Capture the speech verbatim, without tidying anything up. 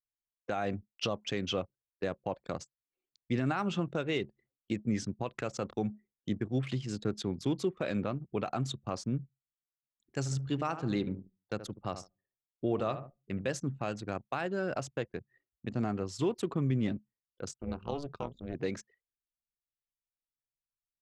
dein Jobchanger, der Podcast. Wie der Name schon verrät, geht in diesem Podcast darum, die berufliche Situation so zu verändern oder anzupassen, dass das private Leben dazu passt. Oder im besten Fall sogar beide Aspekte miteinander so zu kombinieren, dass du nach Hause kommst und dir denkst,